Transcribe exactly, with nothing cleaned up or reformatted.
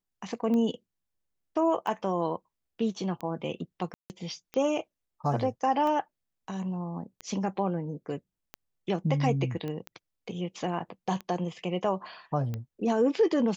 あそこに、と、あと、ビーチの方で一泊して、それはい。から、あの、シンガポールに行く、寄って帰ってうん。くるっていうツアーだったんですけれど、はい。いや、ウブドゥの